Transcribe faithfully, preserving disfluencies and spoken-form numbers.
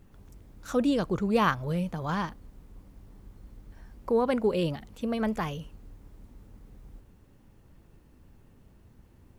เขาดีกับกูทุกอย่างเว้ยแต่ว่ากูว่าเป็นกูเองอะที่ไม่มั่นใจ